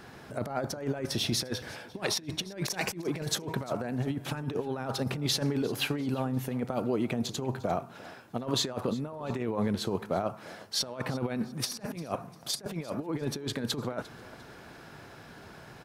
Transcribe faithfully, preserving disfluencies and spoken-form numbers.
About a day later, she says, right, so do you know exactly what you're going to talk about then? Have you planned it all out? And can you send me a little three-line thing about what you're going to talk about? And obviously, I've got no idea what I'm going to talk about. So I kind of went, stepping up, stepping up. What we're going to do is going to talk about